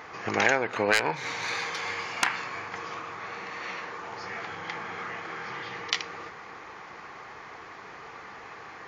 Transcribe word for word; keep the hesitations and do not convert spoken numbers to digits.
And my other coil